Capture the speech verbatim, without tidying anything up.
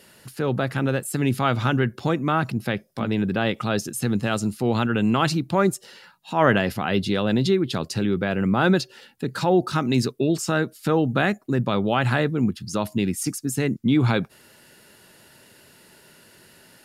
fell back under that seventy-five hundred point mark. In fact, by the end of the day, it closed at seven thousand four hundred ninety points. Horror day for A G L Energy, which I'll tell you about in a moment. The coal companies also fell back, led by Whitehaven, which was off nearly six percent. New Hope